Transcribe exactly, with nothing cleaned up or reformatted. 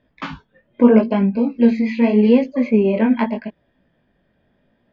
Por lo tanto, los israelíes decidieron atacar.